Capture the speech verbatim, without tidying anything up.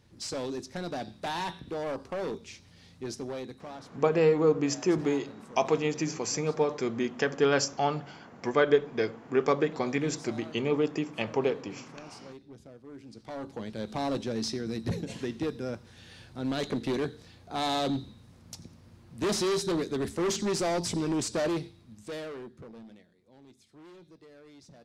So it's kind of that backdoor approach is the way the cross. But there will be still be opportunities for Singapore to be capitalized on, provided the Republic continues to be innovative and productive. Translate with our versions of PowerPoint. I apologize here. They did, they did uh, on my computer. Um, this is the, the first results from the new study. Very preliminary. Only three of the dairies had